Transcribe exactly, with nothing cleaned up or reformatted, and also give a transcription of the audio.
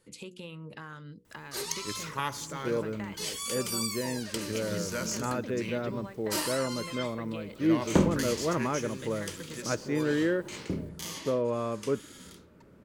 taking um, uh, it's hostile. Like that. Edgerrin James is uh, Najee Davenport, Darryl McMillan. I'm like, Jesus, when, when am I going to play? My senior year? So, uh, but